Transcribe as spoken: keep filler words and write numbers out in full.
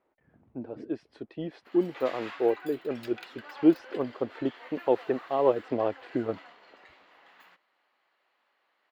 Das ist zutiefst unverantwortlich und wird zu Zwist und Konflikten auf dem Arbeitsmarkt führen.